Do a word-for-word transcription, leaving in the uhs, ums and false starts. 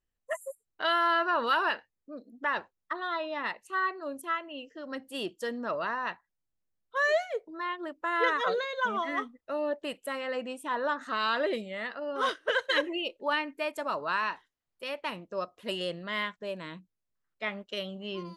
เออแบบว่าแบบแบบอะไรอ่ะชาตินู้นชาตินี้คือมาจีบจนแบบว่าเฮ้ยมากหรือเปล่าอย่างนั้นเลยเหรอ เนี่ยเออติดใจอะไรดิฉันเหรอคะอะไรอย่างเงี้ยเออทั้งที่ อ้วนเจ๊จะบอกว่าเจ๊แต่งตัวเพลนมากเลยนะกางเกงยีอืน